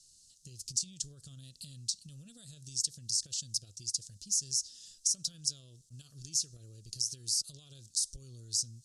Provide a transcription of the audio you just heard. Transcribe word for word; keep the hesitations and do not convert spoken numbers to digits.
they've continued to work on it. And, you know, whenever I have these different discussions about these different pieces, sometimes I'll not release it right away because there's a lot of spoilers and